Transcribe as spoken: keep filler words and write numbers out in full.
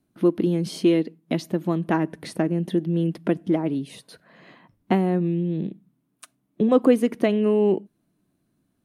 vou preencher esta vontade que está dentro de mim de partilhar isto. Um, uma coisa que tenho